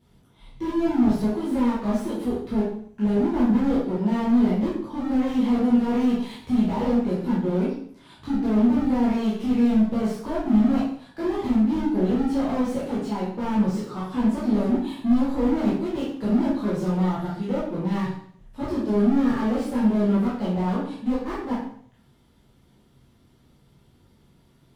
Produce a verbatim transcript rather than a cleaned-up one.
Tuy nhiên, một số quốc gia có sự phụ thuộc lớn vào năng lượng của Nga như là Đức, Hungary hay Bulgaria thì đã lên tiếng phản đối. Thủ tướng Bulgaria Kirill Peskov nhấn mạnh các nước thành viên của Liên minh châu Âu sẽ phải trải qua một sự khó khăn rất lớn nếu khối này quyết định cấm nhập khẩu dầu mỏ và khí đốt của Nga. Phó Thủ tướng Nga Alexander Novak cảnh báo việc áp đặt